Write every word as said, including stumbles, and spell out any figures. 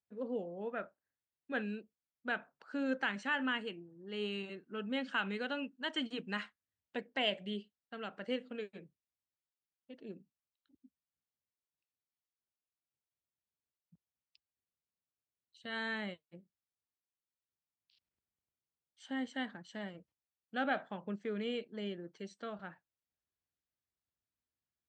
โอ้โฮ แบบ เหมือนแบบ คือต่างชาติมาเห็นเลรสเมี่ยงคำนี่ก็ต้อง น่าจะหยิบนะ แปลก ๆ ดีสำหรับประเทศคนอื่น ประเทศอื่น ใช่ ใช่ ใช่ค่ะ ใช่ แล้วแบบของคุณฟิลนี่ เลหรือ Tisto คะ?